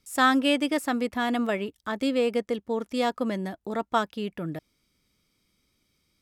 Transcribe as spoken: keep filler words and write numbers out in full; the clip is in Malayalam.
സാങ്കേതിക സംവിധാനം വഴി അതിവേഗത്തിൽ പൂർത്തിയാക്കുമെന്ന് ഉറപ്പാക്കിയിട്ടുണ്ട്